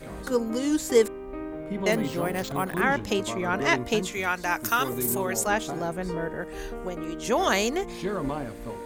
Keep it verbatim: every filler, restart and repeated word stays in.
exclusive and join us on our Patreon at patreon.com forward slash love and murder. When you join, Jeremiah felt